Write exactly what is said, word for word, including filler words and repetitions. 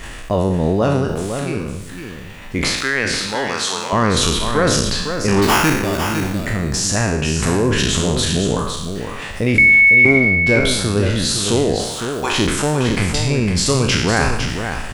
of malevolent fear. He experienced moments when Arius was present and was becoming savage and ferocious once more. And he full depths of his soul, which had formerly contained so much wrath,